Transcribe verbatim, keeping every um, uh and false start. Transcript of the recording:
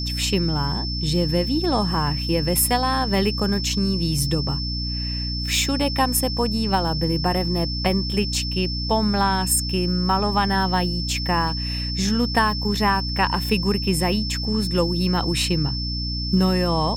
všimla, že ve výlohách je veselá velikonoční výzdoba. Všude, kam se podívala, byly barevné pentličky, pomlásky, malovaná vajíčka, žlutá kuřátka a figurky zajíčků s dlouhýma ušima. No jo,